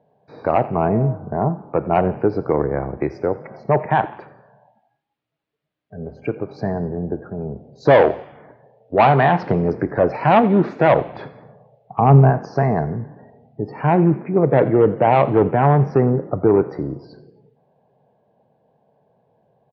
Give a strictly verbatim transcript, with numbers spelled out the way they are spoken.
God mind, yeah, but not in physical reality. Still, snow-capped. And the strip of sand in between. So, why I'm asking is because how you felt on that sand is how you feel about your, about your balancing abilities.